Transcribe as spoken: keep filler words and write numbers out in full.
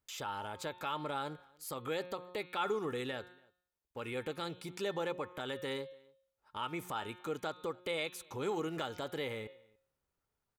शाराच्या काम्रान सगळे तकटे काडून उडयल्यात. पर्यटकांक कितले बरे पडटाले ते. आमी फारीक करतात तो टॅक्स खंय व्हरून घालतात रे हे?